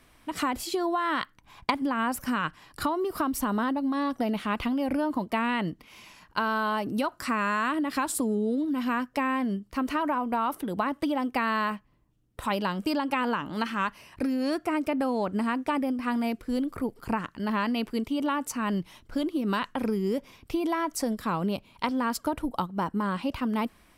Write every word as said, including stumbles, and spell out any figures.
นะคะที่ชื่อว่า Atlas ค่ะเขามีความสามารถมากๆเลยนะคะทั้งในเรื่องของการยกขานะคะสูงนะคะการทำท่าราวดอฟหรือว่าตีลังกาถอยหลังตีลังกาหลังนะคะหรือการกระโดดนะคะการเดินทางในพื้นขรุขระนะคะในพื้นที่ลาดชันพื้นหิมะหรือที่ลาดเชิงเขาเนี่ย Atlas ก็ถูกออกแบบมาให้ทำได้